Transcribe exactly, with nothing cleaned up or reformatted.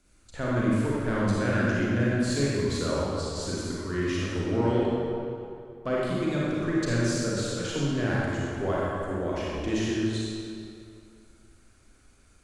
How many foot-pounds of energy men save themselves since the creation of the world? By keeping up the pretense that a special knack is required for washing dishes,